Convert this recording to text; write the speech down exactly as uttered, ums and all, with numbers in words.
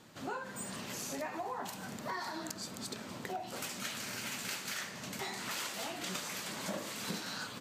Look, we got more. Uh-oh. Thank you.